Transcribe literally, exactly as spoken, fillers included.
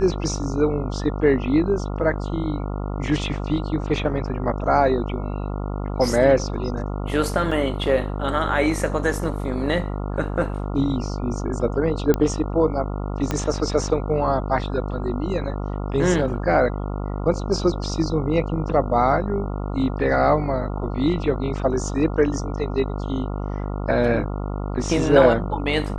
precisam ser perdidas para que justifique o fechamento de uma praia ou de um comércio. Sim. Ali, né? Justamente, é. Uhum. Aí isso acontece no filme, né? Isso, isso, exatamente. Eu pensei, pô, na... fiz essa associação com a parte da pandemia, né? Pensando, hum. cara, quantas pessoas precisam vir aqui no trabalho e pegar uma Covid, alguém falecer, para eles entenderem que é, precisa... Que não é o momento